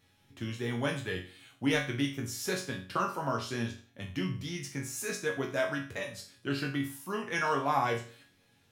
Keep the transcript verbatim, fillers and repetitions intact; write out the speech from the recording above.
Tuesday and Wednesday. We have to be consistent, turn from our sins, and do deeds consistent with that repentance. There should be fruit in our lives